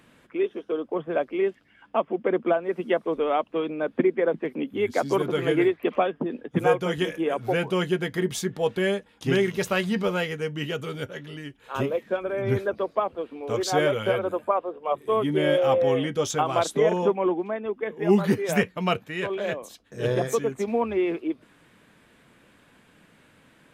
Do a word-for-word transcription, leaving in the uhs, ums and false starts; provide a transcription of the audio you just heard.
κλείσει ο ιστορικός Ηρακλής, αφού περιπλανήθηκε από, το, από την τρίτη ερασιτεχνική, κατόρθωσε να γυρίσει και πάλι στην, στην άλλη τεχνική. Από... Δεν το έχετε κρύψει ποτέ, και... μέχρι και στα γήπεδα έχετε μπει για τον Ηρακλή. Αλέξανδρε, είναι το πάθος μου. Το είναι ξέρω, Αλέξανδρε, το πάθος μου αυτό. Είναι απολύτως σεβαστό. Αμαρτία εξομολογουμένη, ούτε στη αμαρτία. Το λέω. Έτσι, και αυτό το τιμούν οι, οι